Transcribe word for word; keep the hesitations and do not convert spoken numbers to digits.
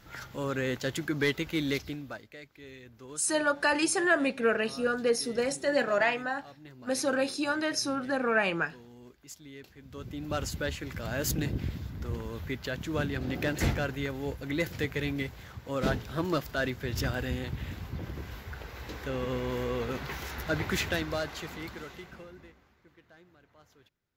और चाचू के बेटे की लेकिन bike que dos se localiza en la microrregión del sudeste de Roraima, mesorregión del sur de Roraima. तो इसलिए फिर दो तीन बार स्पेशल कहा है उसने, तो फिर चाचू वाली हमने कैंसिल कर दिया, वो अगले हफ्ते करेंगे और आज हम अफ्तारी पे जा रहे हैं। तो अभी कुछ टाइम बाद शफीक रोटी खोल दे क्योंकि टाइम हमारे पास हो चुका है।